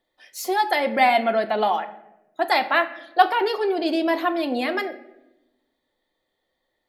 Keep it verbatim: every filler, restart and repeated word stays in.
เชื่อใจแบรนด์มาโดยตลอดเข้าใจปะแล้วการที่คุณอยู่ดีๆมาทำอย่างเงี้ยมัน